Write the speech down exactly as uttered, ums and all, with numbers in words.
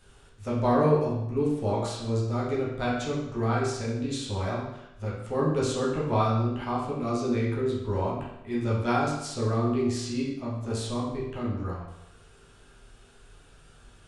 The burrow of blue fox was dug in a patch of dry, sandy soil that formed a sort of island half a dozen acres broad in the vast surrounding sea of the swampy tundra.